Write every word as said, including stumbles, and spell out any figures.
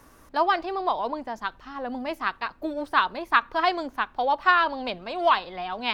แล้ววันที่มึงบอกว่ามึงจะซักผ้าแล้วมึงไม่ซักอะกูอุตส่าห์ไม่ซักเพื่อให้มึงซักเพราะว่าผ้ามึงเหม็นไม่ไหวแล้วไง